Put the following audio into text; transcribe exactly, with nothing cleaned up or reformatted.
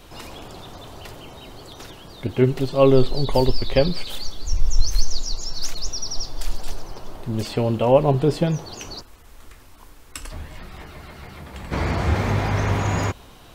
Gedüngt ist alles, Unkraut ist bekämpft. Die Mission dauert noch ein bisschen.